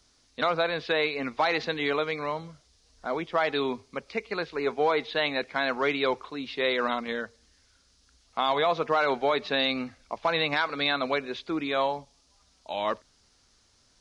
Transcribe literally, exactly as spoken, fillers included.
You notice I didn't say invite us into your living room? Uh, we try to meticulously avoid saying that kind of radio cliche around here. Uh, we also try to avoid saying, a funny thing happened to me on the way to the studio, or